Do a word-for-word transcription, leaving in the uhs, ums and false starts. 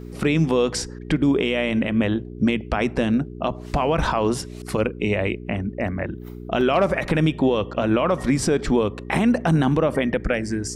frameworks to do A I and M L made Python a powerhouse for A I and M L. A lot of academic work, a lot of research work, and a number of enterprises